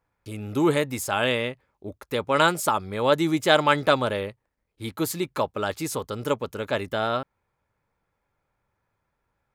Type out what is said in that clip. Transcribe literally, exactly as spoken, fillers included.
हिंदू हें दिसाळें उक्तेपणान साम्यवादी विचार मांडटा मरे. ही कसली कपलाची स्वतंत्र पत्रकारिता?